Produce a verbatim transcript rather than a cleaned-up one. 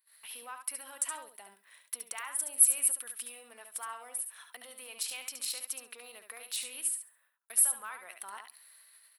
He walked to the hotel with them, through dazzling seas of perfume and of flowers, under the enchanting shifting green of great trees, or so Margaret thought.